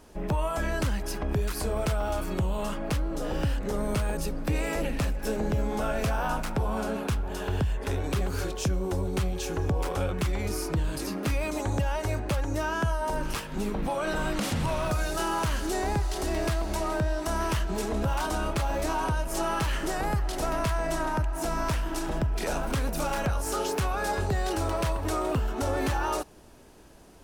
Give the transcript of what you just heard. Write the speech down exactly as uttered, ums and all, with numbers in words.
Больно тебе все равно, ну а теперь это не моя боль. И не хочу ничего объяснять, тебе меня не понять. Не больно, не больно, не, не больно. Не надо бояться, не бояться. Я притворялся, что я не люблю, но я